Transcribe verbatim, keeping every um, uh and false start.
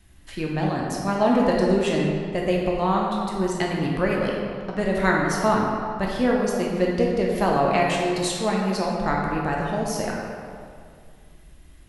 Few melons, while under the delusion that they belonged to his enemy Braley. A bit of harmless fun, but here was the vindictive fellow actually destroying his own property by the wholesale.